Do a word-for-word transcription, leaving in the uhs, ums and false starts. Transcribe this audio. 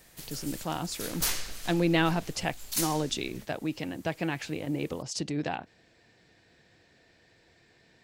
is in the classroom. And we now have the technology that we can, that can actually enable us to do that.